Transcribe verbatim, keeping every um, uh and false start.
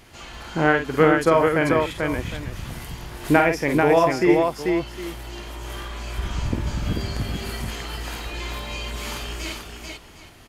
Alright, the bird's all finished. all finished. Nice and nice glossy. And glossy.